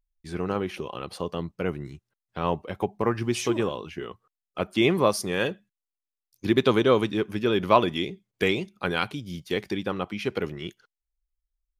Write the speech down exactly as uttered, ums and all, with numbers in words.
zrovna vyšlo a napsal tam první. Kámo, jako proč bys to dělal, že jo? A tím vlastně, kdyby to video viděli dva lidi, ty a nějaký dítě, který tam napíše první,